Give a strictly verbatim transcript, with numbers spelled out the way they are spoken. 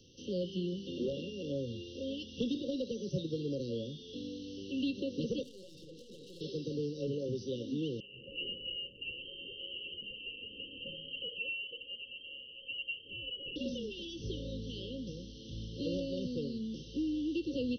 Love you. Wow. Hindi po kayo nagkakasalubong ni Mariah? Hindi po po. Nakanta mo yung I Will Always Love You. Hindi po kayo